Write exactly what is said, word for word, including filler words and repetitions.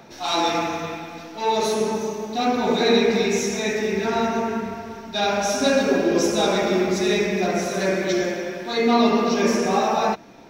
Ali ovo su tako veliki i sveti dani da sve drugo staviti u centar sreće, pa i malo duže spavanje.